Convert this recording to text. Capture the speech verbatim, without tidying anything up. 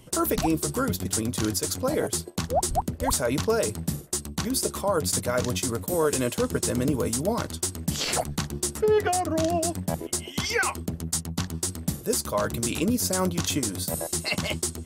Perfect game for groups between two and six players. Here's how you play. Use the cards to guide what you record and interpret them any way you want. Figaro! Yeah! This card can be any sound you choose.